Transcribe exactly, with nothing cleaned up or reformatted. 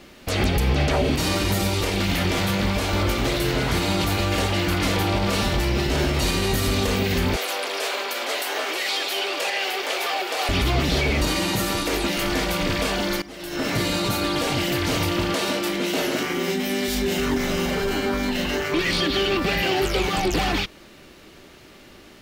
Listen to the band with the robot.